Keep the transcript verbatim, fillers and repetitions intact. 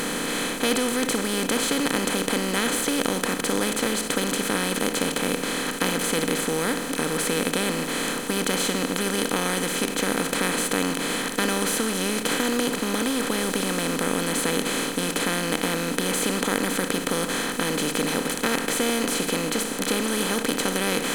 Head over to We Edition and type in Nasty, all capital letters, twenty-five at checkout. I have said it before, I will say it again. We Edition really are the future of casting, and also you can make money while being a member on the site. You can um, be a scene partner for people, and you can help with accents, you can just generally help each other out.